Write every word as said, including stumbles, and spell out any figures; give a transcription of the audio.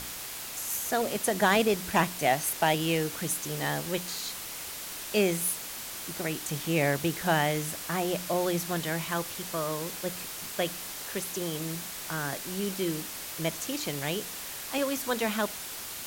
So it's a guided practice by you, Christina, which is great to hear, because I always wonder how people, like like Christine, uh, you do meditation, right? I always wonder how